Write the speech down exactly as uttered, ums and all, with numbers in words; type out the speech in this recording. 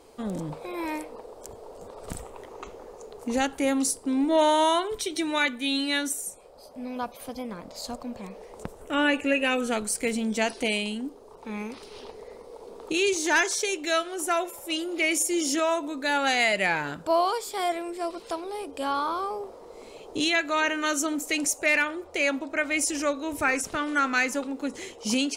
Hum. É. Já temos um monte de moedinhas. Não dá pra fazer nada, só comprar. Ai, que legal os jogos que a gente já tem. É. E já chegamos ao fim desse jogo, galera. Poxa, era um jogo tão legal. E agora nós vamos ter que esperar um tempo pra ver se o jogo vai spawnar mais alguma coisa. Gente,